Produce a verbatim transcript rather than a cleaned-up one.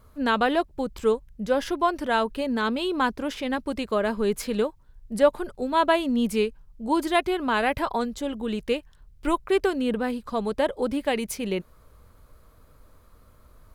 নাবালক পুত্র যশবন্ত রাওকে নামেই মাত্র সেনাপতি করা হয়েছিল, যখন উমাবাঈ নিজে গুজরাটের মারাঠা অঞ্চলগুলিতে প্রকৃত নির্বাহী ক্ষমতার অধিকারী ছিলেন।